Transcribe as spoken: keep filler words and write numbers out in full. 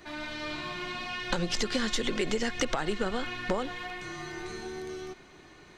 আমি কি তোকে আঁচলে বেঁধে রাখতে পারি বাবা? বল।